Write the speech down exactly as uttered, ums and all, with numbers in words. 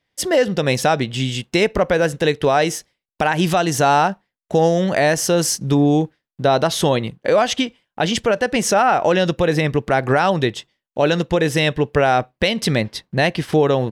isso mesmo também, sabe? De, de ter propriedades intelectuais pra rivalizar com essas do, da, da Sony. Eu acho que a gente pode até pensar, olhando, por exemplo, pra Grounded, olhando, por exemplo, pra Pentiment, né? Que foram